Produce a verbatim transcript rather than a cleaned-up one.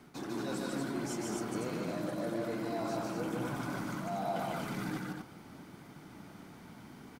just as we see today and everything else.